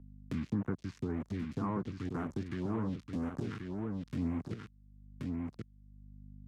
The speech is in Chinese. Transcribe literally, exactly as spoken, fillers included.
你现在之所以可以骄傲的回答这些问题的问题的